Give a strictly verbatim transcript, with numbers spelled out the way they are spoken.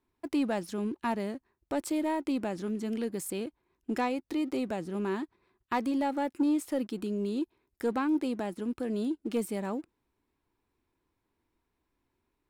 दैबाज्रुम आरो पचेरा दैबाज्रुमजों लोगोसे गायत्री दैबाज्रुमा आदिलाबादनि सोरगिदिंनि गोबां दैबाज्रुमफोरनि गेजेराव।